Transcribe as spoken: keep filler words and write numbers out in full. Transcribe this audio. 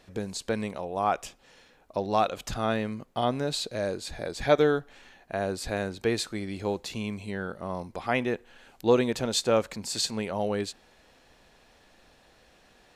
I've been spending a lot, a lot of time on this, as has Heather, as has basically the whole team here um, behind it, loading a ton of stuff consistently always.